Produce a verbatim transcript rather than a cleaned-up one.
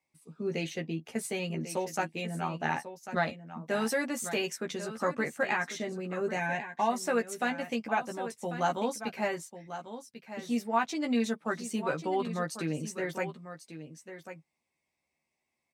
who they should be kissing and soul sucking and all that. Right. Those are the stakes, which is appropriate for action. We know that. Also, it's fun to think about the multiple levels because he's watching the news report to see what Voldemort's doing. So there's like